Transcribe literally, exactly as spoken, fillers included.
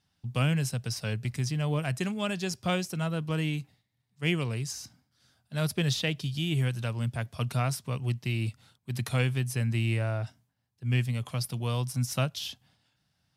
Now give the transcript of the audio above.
bonus episode because you know what? I didn't want to just post another bloody re-release. I know it's been a shaky year here at the Double Impact Podcast, but with the with the COVIDs and the uh, the moving across the worlds and such.